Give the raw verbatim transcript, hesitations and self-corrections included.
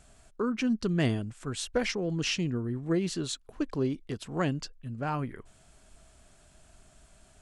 Urgent demand for special machinery raises quickly its rent in value.